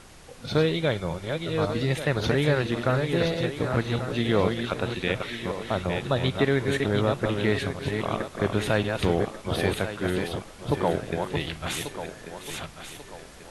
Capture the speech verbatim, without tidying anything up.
それ以外の、まあ、ビジネスタイム、それ以外の時間で、個人事業という形で、あの、まあ、似てるんですけど、ウェブアプリケーションとか、ウェブサイトの制作とかをやっています。